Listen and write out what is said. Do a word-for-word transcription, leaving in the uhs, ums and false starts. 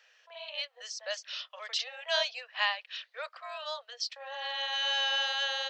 me in this mess. Or Fortuna, you hag, your cruel mistress.